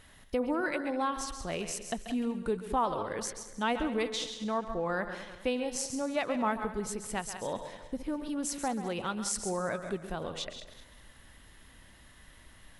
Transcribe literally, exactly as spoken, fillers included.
There were in the last place a few good followers, neither rich nor poor, famous nor yet remarkably successful, with whom he was friendly on the score of good fellowship.